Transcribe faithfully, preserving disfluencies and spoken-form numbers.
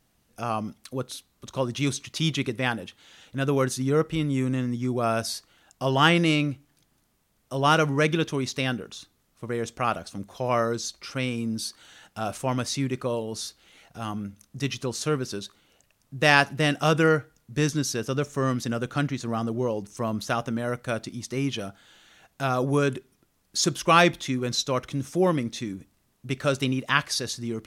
um, what's what's called a geostrategic advantage. In other words, the European Union and the U S aligning a lot of regulatory standards for various products, from cars, trains, uh, pharmaceuticals, um, digital services, that then other businesses, other firms in other countries around the world, from South America to East Asia, uh, would subscribe to and start conforming to, because they need access to the European